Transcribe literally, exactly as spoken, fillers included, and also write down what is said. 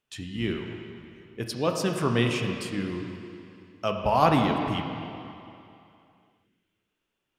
to you. It's what's information to a body of people.